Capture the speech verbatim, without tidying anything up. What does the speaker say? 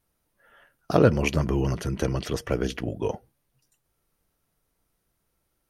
"Ale można było na ten temat rozprawiać długo."